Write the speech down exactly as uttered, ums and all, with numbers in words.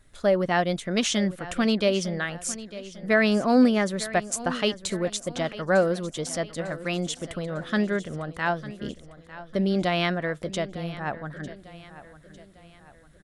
Play without intermission for twenty days and nights, varying only as respects the height to which the jet arose, which is said to have ranged between one hundred and one thousand feet, the mean diameter of the jet being about one hundred.